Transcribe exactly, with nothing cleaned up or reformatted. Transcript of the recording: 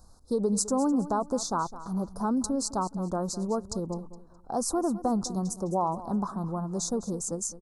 He had been strolling about the shop and had come to a stop near Darcy's work table, a sort of bench against the wall and behind one of the showcases.